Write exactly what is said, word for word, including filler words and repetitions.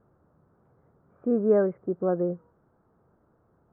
все дьявольские плоды.